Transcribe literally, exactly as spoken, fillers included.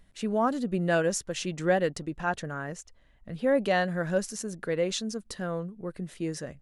She wanted to be noticed, but she dreaded to be patronized, and here again her hostess's gradations of tone were confusing.